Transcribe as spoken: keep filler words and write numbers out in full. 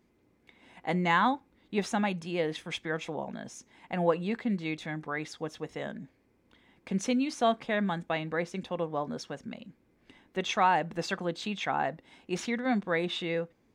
And now you have some ideas for spiritual wellness and what you can do to embrace what's within. Continue Self-Care Month by embracing total wellness with me. The tribe, the Circle of Chi tribe, is here to embrace you